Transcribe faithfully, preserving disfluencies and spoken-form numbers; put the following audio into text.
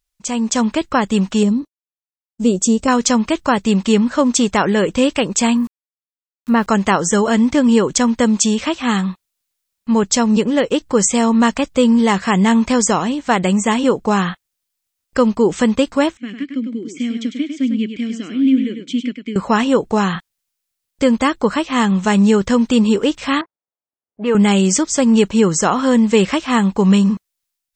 tranh trong kết quả tìm kiếm. Vị trí cao trong kết quả tìm kiếm không chỉ tạo lợi thế cạnh tranh, mà còn tạo dấu ấn thương hiệu trong tâm trí khách hàng. Một trong những lợi ích của ét e o marketing là khả năng theo dõi và đánh giá hiệu quả. Công cụ phân tích web và các công cụ ét e o cho phép doanh nghiệp theo dõi lưu lượng truy cập từ khóa hiệu quả, tương tác của khách hàng và nhiều thông tin hữu ích khác. Điều này giúp doanh nghiệp hiểu rõ hơn về khách hàng của mình,